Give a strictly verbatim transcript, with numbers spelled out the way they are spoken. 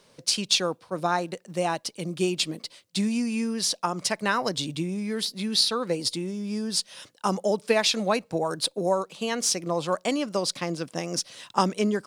teacher provide that engagement? Do you use um, technology? Do you use, use surveys? Do you use um, old-fashioned whiteboards or hand signals or any of those kinds of things um, in your